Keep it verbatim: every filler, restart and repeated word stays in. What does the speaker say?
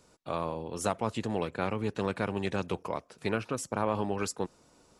zaplatí tomu lekárovi a ten lekár mu nedá doklad. Finančná správa ho môže skontrolovať